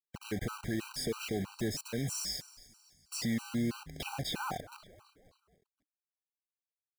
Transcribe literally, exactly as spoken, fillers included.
appropriate social distance to chat.